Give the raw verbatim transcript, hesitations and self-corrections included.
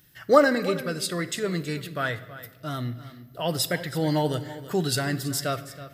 One, I'm engaged by the story. Two, I'm engaged by um, all the spectacle and all the cool designs and stuff.